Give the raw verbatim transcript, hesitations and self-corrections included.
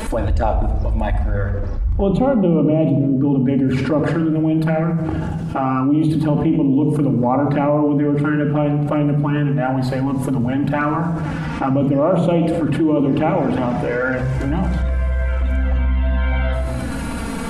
definitely the top of, of my career. Well, it's hard to imagine that we build a bigger structure than the wind tower. Uh, we used to tell people to look for the water tower when they were trying to find, find a plan, and now we say look for the wind tower. Uh, but there are sites for two other towers out there, and who knows?